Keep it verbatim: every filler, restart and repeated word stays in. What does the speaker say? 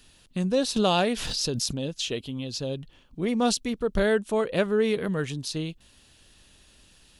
"In this life," said Smith, shaking his head, "we must be prepared for every emergency."